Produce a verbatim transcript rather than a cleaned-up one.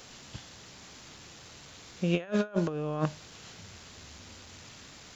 Я забыла.